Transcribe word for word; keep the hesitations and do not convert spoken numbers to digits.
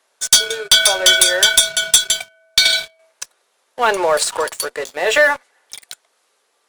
blue color here. One more squirt for good measure.